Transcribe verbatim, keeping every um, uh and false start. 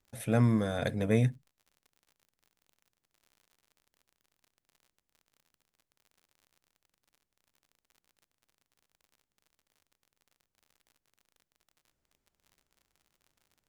افلام اجنبيه.